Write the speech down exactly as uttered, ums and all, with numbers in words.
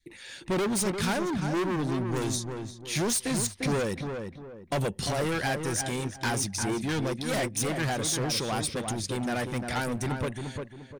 But it was like Kylan literally was just as good of a player at this game as Xavier. Like, yeah, Xavier had a social aspect to his game that I think Kylan didn't, but